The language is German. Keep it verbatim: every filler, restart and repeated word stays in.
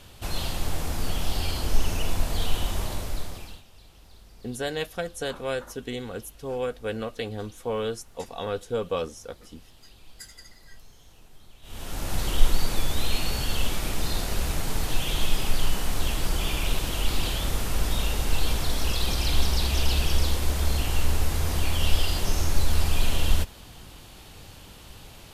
In seiner Freizeit war er zudem als Torwart bei Nottingham Forest auf Amateurbasis aktiv.